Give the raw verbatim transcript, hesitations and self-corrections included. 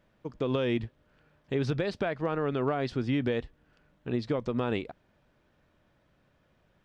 took the lead. He was the best back runner in the race with You Bet, and he's got the money.